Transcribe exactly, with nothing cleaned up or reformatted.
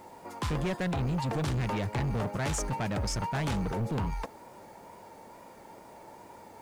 Kegiatan ini juga menghadiahkan door prize kepada peserta yang beruntung.